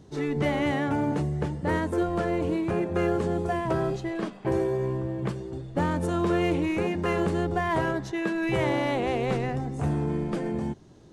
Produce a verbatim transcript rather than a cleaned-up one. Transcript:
To them, that's the way he feels about you. That's the way he feels about you, yes.